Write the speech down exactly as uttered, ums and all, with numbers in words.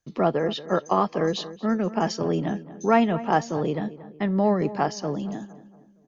brothers are authors Erno Pasolini, Rino Pasolini, and Maury Pasolini.